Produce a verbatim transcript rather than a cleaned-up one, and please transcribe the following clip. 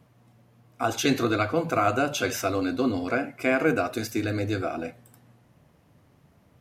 Al centro della contrada c'è il salone d'onore che è arredato in stile medievale.